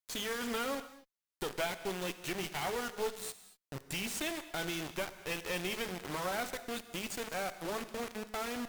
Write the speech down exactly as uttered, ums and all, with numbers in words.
years now. So back when like Jimmy Howard was decent, I mean, that, and, and even Mrazek was decent at one point in time.